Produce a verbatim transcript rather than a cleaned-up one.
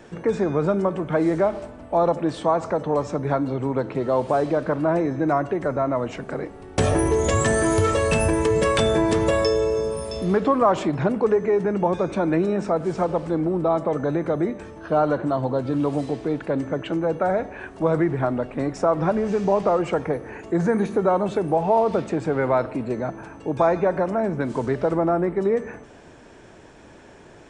कैसे वजन मत उठाइएगा और अपने स्वास्थ्य का थोड़ा सा ध्यान जरूर रखिएगा। उपाय क्या करना है, इस दिन आटे का दान अवश्य करें। मिथुन राशि, धन को लेकर दिन बहुत अच्छा नहीं है, साथ ही साथ अपने मुंह, दांत और गले का भी ख्याल रखना होगा। जिन लोगों को पेट का इन्फेक्शन रहता है वह भी ध्यान रखें। एक सावधानी इस दिन बहुत आवश्यक है। इस दिन रिश्तेदारों से बहुत अच्छे से व्यवहार कीजिएगा। उपाय क्या करना है, इस दिन को बेहतर बनाने के लिए